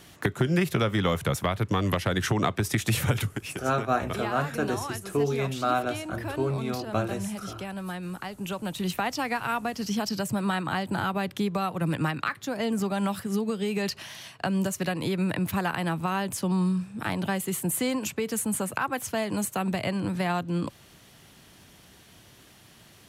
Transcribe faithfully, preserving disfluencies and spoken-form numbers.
gekündigt oder wie läuft das? Wartet man wahrscheinlich schon ab, bis die Stichwahl durch ist? Da war ein Verwandter ja, genau. des Historienmalers also Antonio und, ähm, Balestra. Dann hätte ich gerne in meinem alten Job natürlich weitergearbeitet. Ich hatte das mit meinem alten Arbeitgeber oder mit meinem aktuellen sogar noch so geregelt, ähm, dass wir dann eben im Falle einer Wahl zum einunddreißigsten zehnten spätestens das Arbeitsverhältnis dann beenden werden.